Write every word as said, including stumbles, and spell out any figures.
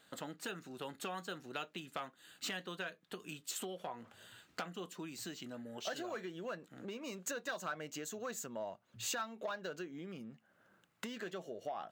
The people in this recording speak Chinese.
从政府从中央政府到地方，现在都在都以说谎当做处理事情的模式、啊。而且我有一个疑问，明明这个调查还没结束，为什么相关的这渔民第一个就火化了？